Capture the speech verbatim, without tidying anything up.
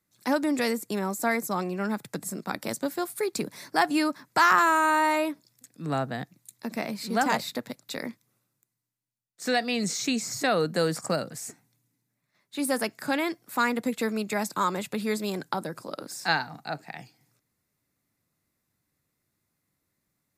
I hope you enjoy this email. Sorry it's long. You don't have to put this in the podcast, but feel free to. Love you. Bye. Love it. Okay, she Love attached it. a picture. So that means she sewed those clothes. She says, I couldn't find a picture of me dressed Amish, but here's me in other clothes. Oh, okay.